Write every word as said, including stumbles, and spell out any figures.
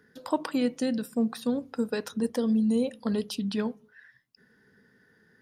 Les propriétés de fonctions peuvent être déterminées en étudiant